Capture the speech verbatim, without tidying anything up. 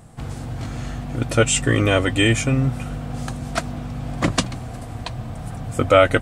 The touchscreen navigation, the backup